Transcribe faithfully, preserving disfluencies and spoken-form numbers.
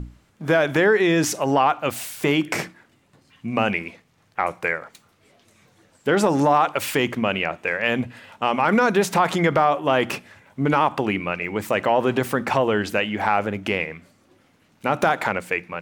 that there is a lot of fake money out there. There's a lot of fake money out there. And um, I'm not just talking about like Monopoly money with like all the different colors that you have in a game. Not that kind of fake money.